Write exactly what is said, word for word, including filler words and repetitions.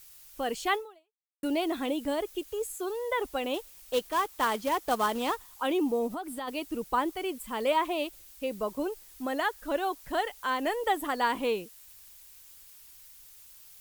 फरशांमुळे जुने न्हाणीघर किती सुंदरपणे एका ताज्यातवान्या आणि मोहक जागेत रूपांतरित झाले आहे हे बघून मला खरोखर आनंद झाला आहे.